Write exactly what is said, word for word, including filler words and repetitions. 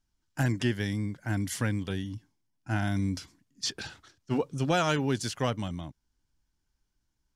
and giving and friendly. And the, the way I always describe my mum